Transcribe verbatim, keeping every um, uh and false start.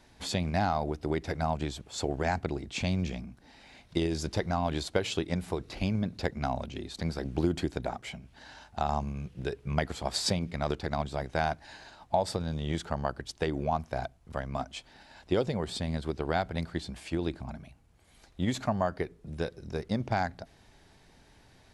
We're seeing now, with the way technology is so rapidly changing, is the technology, especially infotainment technologies, things like Bluetooth adoption, um, the Microsoft Sync and other technologies like that. Also in the used car markets, they want that very much. The other thing we're seeing is with the rapid increase in fuel economy, used car market, the, the impact